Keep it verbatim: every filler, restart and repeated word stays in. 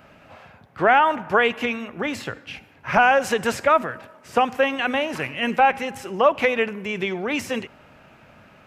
Groundbreaking research has discovered something amazing. In fact, it's located in the, the recent